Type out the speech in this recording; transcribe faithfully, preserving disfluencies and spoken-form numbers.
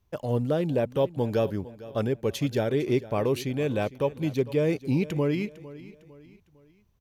Online laptop મંગાવ્યું અને પછી જ્યારે એક પાડોશીને લેપટોપની જગ્યાએ ઈંટ મળી.